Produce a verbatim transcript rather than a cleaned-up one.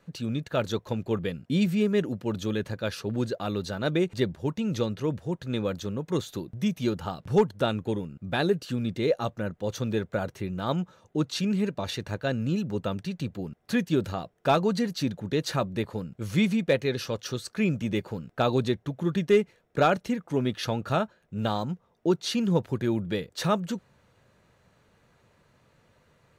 Unit কার্যক্ষম করবেন। EVM এর উপর জ্বলে থাকা সবুজ আলো জানাবে যে ভোটিং যন্ত্র ভোট নেওয়ার জন্য প্রস্তুত। দ্বিতীয় ধাপ, ভোট দান করুন। ব্যালট ইউনিটে আপনার পছন্দের প্রার্থীর নাম ও চিহ্নের পাশে থাকা নীল বোতামটি টিপুন। তৃতীয় ধাপ, কাগজের চিরকুটে ছাপ দেখুন। ভিভিপ্যাটের স্বচ্ছ স্ক্রিনটি দেখুন। কাগজের টুকরোটিতে প্রার্থীর ক্রমিক সংখ্যা, নাম ও চিহ্ন ফুটে উঠবে। ছাপযুক্ত